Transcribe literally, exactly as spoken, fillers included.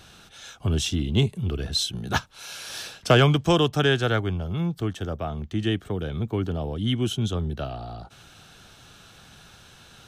어느 시인이 노래했습니다. 자, 영등포 로타리에 자리하고 있는 돌체다방 디제이 프로그램 골든아워 이 부 순서입니다.